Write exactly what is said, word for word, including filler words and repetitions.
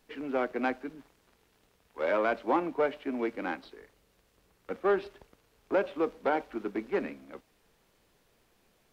are connected? Well, that's one question we can answer. But first, let's look back to the beginning of